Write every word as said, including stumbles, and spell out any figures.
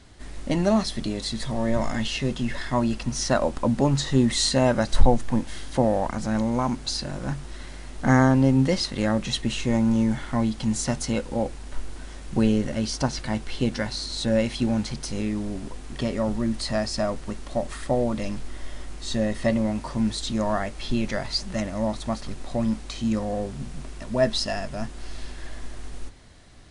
In the last video tutorial I showed you how you can set up Ubuntu Server twelve point four as a LAMP server, and in this video I'll just be showing you how you can set it up with a static I P address. So if you wanted to get your router set up with port forwarding, so if anyone comes to your I P address then it will automatically point to your web server.